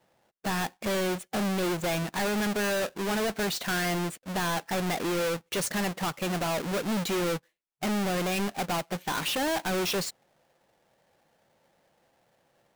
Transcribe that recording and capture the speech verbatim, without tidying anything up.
That is amazing. I remember one of the first times that I met you, just kind of talking about what you do and learning about the fascia. I was just